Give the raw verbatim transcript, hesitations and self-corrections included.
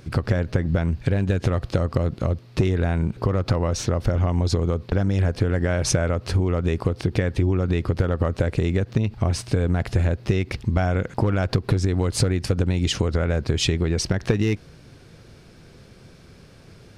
A kertekben rendet raktak, a, a télen, koratavaszra felhalmozódott, remélhetőleg elszáradt hulladékot, kerti hulladékot el akarták égetni, azt megtehették, bár korlátok közé volt szorítva, de mégis volt rá lehetőség, hogy ezt megtegyék.